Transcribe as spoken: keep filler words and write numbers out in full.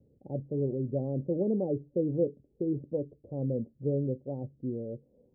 Absolutely, Don. So one of my favorite Facebook comments during this last year